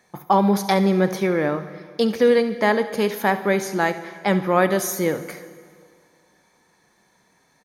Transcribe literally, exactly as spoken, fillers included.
of almost any material, including delicate fabrics like embroidered silk.